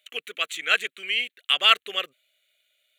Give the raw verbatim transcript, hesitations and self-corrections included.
করতে পারছি না যে তুমি আবার তোমার